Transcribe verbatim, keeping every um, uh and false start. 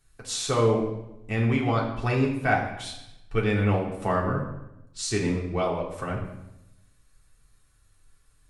So, and we want plain facts. Put in an old farmer sitting well up front.